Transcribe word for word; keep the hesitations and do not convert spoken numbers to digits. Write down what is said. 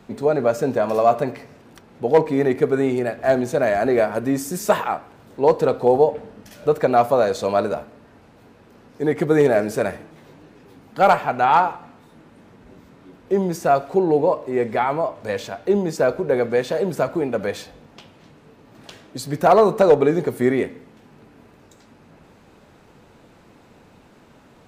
twenty percent ama labaatanka boqolkii inay ka badan yihiin aan aaminsanahay aniga haddii si sax ah loo tira koobo dadka naafada ee Soomaalida inay ka badan yihiin aaminsanahay qaraxa dhaca imisa ku lugo iyo gacmo beesha imisa ku dhaga beesha imisa ku indha beesha isbitaalada tago bal idinka fiiriye